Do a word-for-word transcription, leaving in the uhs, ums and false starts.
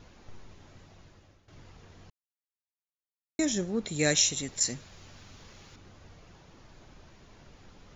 где живут ящерицы?